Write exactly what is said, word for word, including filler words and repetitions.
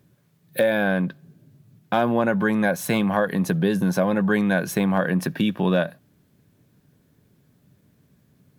And I want to bring that same heart into business. I want to bring that same heart into people, that